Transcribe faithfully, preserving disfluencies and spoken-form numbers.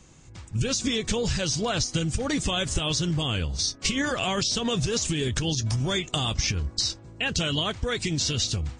This vehicle has less than forty-five thousand miles. Here are some of this vehicle's great options: anti-lock braking system,